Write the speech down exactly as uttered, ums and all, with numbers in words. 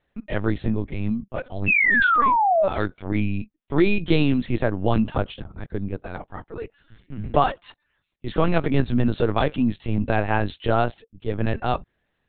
every single game, but only three straight, or three, three games he's had one touchdown. I couldn't get that out properly. Mm-hmm. But he's going up against a Minnesota Vikings team that has just given it up.